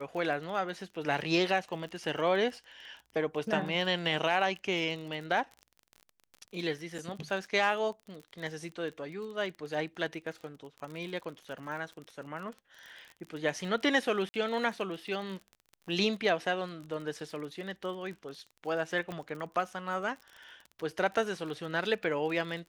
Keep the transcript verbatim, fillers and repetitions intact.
hojuelas, ¿no? A veces pues la riegas, cometes errores, pero pues claro. también en errar hay que enmendar. Y les dices, no, pues ¿sabes qué hago? Necesito de tu ayuda. Y pues ahí platicas con tu familia, con tus hermanas, con tus hermanos. Y pues ya, si no tienes solución, una solución limpia, o sea, donde, donde se solucione todo y pues pueda ser como que no pasa nada, pues tratas de solucionarle, pero obviamente